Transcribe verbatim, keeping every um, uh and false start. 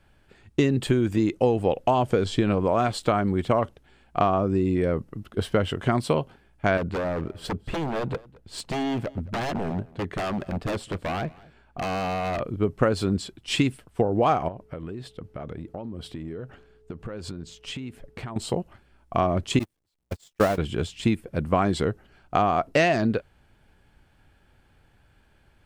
into the Oval Office. You know, the last time we talked, uh, the uh, special counsel had uh, subpoenaed Steve Bannon to come and testify, uh, the president's chief, for a while, at least, about a, almost a year, the president's chief counsel, uh, chief strategist, chief advisor, uh, and